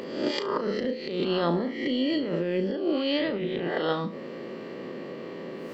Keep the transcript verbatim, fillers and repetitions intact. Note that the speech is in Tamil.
தெரியாம தீயில விழுந்து உயிரை விட்டுருக்கலாம்.